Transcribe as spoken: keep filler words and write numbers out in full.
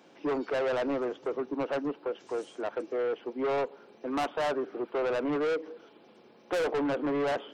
que hay a la nieve estos últimos años, pues pues la gente subió en masa, disfrutó de la nieve, pero con unas medidas